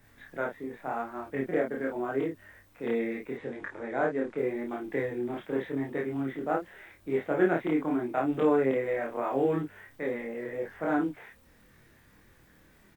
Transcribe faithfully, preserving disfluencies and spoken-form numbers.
Gràcies a Pepe, a Pepe Gomarit, que, que es el encarregat y el que manté el nostre cementeri municipal. Y estaban así comentando eh, Raúl, eh, Frank,